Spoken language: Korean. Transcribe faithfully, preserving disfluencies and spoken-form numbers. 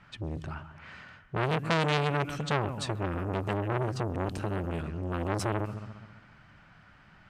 줍니다. 만약 은행이나 투자업체가 너를 원하지 못하다면 많은 사람